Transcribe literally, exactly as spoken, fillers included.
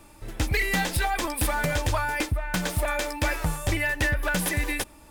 Me a travel far and wide, far and wide. Me I never see this